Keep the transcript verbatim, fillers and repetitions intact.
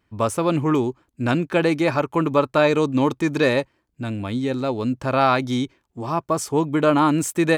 ಬಸವನ್ ಹುಳು ನನ್ ಕಡೆಗೇ ಹರ್ಕೊಂಡ್ ಬರ್ತಾ ಇರೋದ್ ನೋಡ್ತಿದ್ರೆ ನಂಗ್ ಮೈಯೆಲ್ಲ ಒಂಥರಾ ಆಗಿ ವಾಪಸ್ ಹೋಗ್ಬಿಡಣ ಅನ್ಸ್ತಿದೆ.